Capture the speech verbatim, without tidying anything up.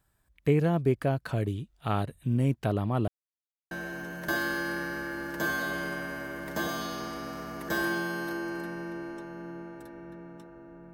ᱴᱮᱨᱟᱵᱮᱸᱠᱟ ᱠᱷᱟᱹᱲᱤ ᱟᱨ ᱱᱟᱹᱭ ᱛᱟᱞᱟᱢᱟᱞᱟ